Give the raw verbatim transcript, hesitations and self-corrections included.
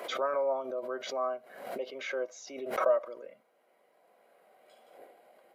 Just run it along the ridge line, making sure it's seated properly.